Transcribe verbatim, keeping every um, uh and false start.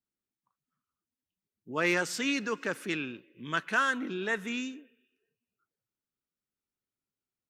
ويصيدك في المكان الذي